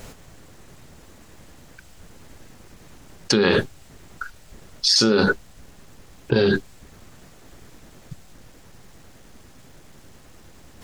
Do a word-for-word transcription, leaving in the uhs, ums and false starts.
对，是，对。